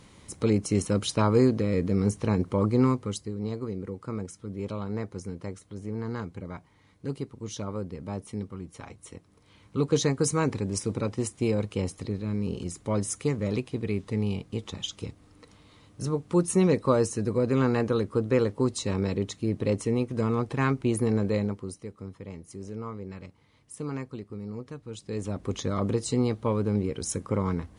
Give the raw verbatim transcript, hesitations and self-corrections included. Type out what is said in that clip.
S policije saopštavaju da je demonstrant poginuo pošto je u njegovim rukama eksplodirala nepoznata eksplozivna naprava dok je pokušavao da je baci na policajce. Lukašenko smatra da su protesti orkestrirani iz Poljske, Velike Britanije i Češke. Zbog pucnjave koja se dogodila nedaleko od Bele kuće, američki predsjednik Donald Trump iznenada je napustio konferenciju za novinare samo nekoliko minuta pošto je započeo obraćanje povodom virusa korona.